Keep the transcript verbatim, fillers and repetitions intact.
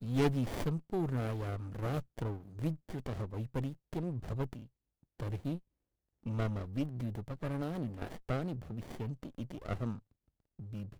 यदि सम्पूर्णायां रात्रौ विद्युतः वैपरीत्यं भवति तर्हि मम विद्युदुपकरणानि नष्टानि भविष्यन्ति इति अहं बिभेमि।